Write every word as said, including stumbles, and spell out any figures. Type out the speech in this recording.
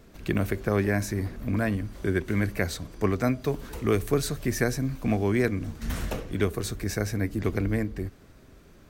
que nos ha afectado ya hace un año, desde el primer caso. Por lo tanto, los esfuerzos que se hacen como gobierno y los esfuerzos que se hacen aquí localmente,